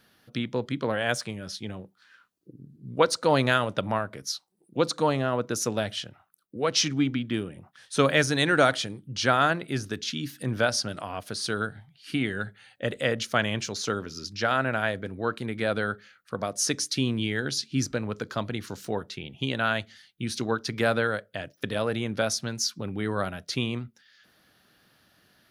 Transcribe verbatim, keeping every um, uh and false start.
People, people are asking us, you know, what's going on with the markets? What's going on with this election? What should we be doing? So as an introduction, John is the Chief Investment Officer here at Edge Financial Services. John and I have been working together for about sixteen years. He's been with the company for fourteen. He and I used to work together at Fidelity Investments when we were on a team.